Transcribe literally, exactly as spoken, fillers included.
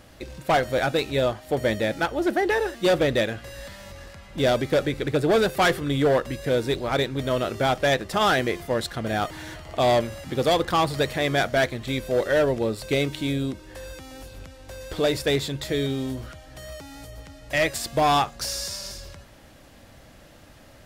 Fire, I think, yeah, for Vendetta. Now, was it Vendetta? Yeah, Vendetta. Yeah, because because it wasn't Fight from New York, because it well, I didn't we know nothing about that at the time it first coming out. Um, because all the consoles that came out back in G four era was GameCube, PlayStation two, Xbox,